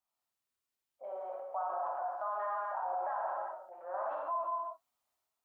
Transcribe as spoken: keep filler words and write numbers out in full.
Eh, cuando las personas adoptaron siempre lo mismo,